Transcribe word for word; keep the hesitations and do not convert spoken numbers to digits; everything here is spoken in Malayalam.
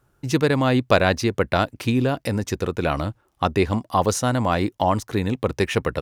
വാണിജ്യപരമായി പരാജയപ്പെട്ട ഖീല എന്ന ചിത്രത്തിലാണ് അദ്ദേഹം അവസാനമായി ഓൺ സ്ക്രീനിൽ പ്രത്യക്ഷപ്പെട്ടത്.